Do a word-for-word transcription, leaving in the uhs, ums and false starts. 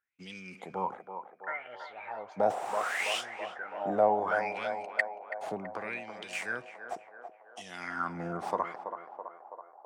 من كبار. الصراحة بس جدا لو هنرانك في البرايم بالذات، يعني الصراحة